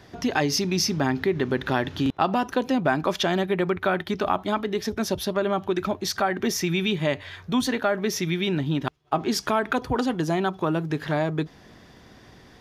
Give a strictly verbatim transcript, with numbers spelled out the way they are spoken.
ICBC bank के debit card की। अब बात करते हैं बैंक ऑफ चाइना के डेबिट कार्ड की। तो आप यहाँ पे देख सकते हैं, सबसे पहले मैं आपको दिखाऊं, इस कार्ड पे सीवीवी है, दूसरे कार्ड पे सीवीवी नहीं था। अब इस कार्ड का थोड़ा सा डिजाइन आपको अलग दिख रहा है।